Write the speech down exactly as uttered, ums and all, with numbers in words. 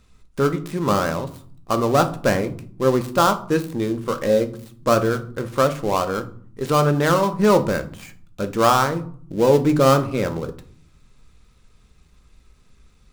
thirty-two miles, on the left bank, where we stopped this noon for eggs, butter, and fresh water, is on a narrow hill bench, a dry, woe-begone hamlet.